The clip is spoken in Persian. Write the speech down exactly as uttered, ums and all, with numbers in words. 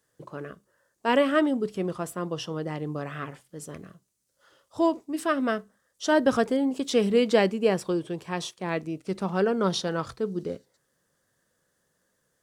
میکنم. برای همین بود که میخواستم با شما در این باره حرف بزنم. خب میفهمم. شاید به خاطر اینکه چهره جدیدی از خودتون کشف کردید که تا حالا ناشناخته بوده.